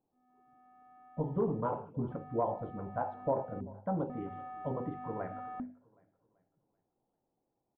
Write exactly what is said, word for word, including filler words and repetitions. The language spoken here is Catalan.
Els dos marcs conceptuals esmentats porten, tanmateix, al mateix problema.